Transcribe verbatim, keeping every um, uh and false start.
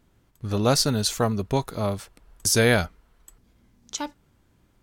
The lesson is from the book of Isaiah. Chapter